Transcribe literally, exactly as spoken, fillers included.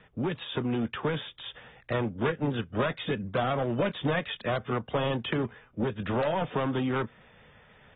with some new twists, and Britain's Brexit battle. What's next after a plan to withdraw from the European